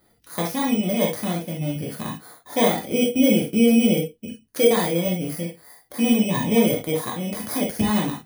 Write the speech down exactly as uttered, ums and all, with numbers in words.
好像没有看到天空比好。后来因为那里因为那里最大的一个问题是，它那个网络也不好，因为它太偏了嘛。